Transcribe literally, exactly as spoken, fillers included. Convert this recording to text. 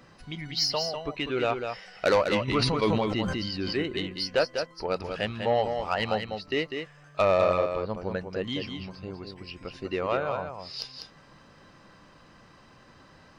mille huit cents Poké Dollars. Alors, alors une boisson va augmenter dix E V et une stat pour être vraiment, vraiment boosté. Euh, par exemple, pour Mentally, je vais vous montrer où est-ce que j'ai pas fait d'erreur.